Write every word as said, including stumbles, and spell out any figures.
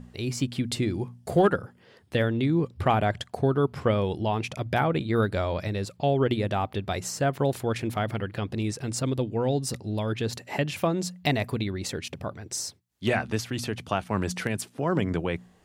A C Q two, Quarter. Their new product, Quarter Pro, launched about a year ago and is already adopted by several Fortune five hundred companies and some of the world's largest hedge funds and equity research departments. Yeah, this research platform is transforming the way